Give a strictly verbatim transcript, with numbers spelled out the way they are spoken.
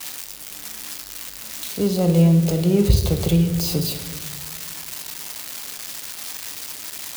изолента лиф сто тридцать.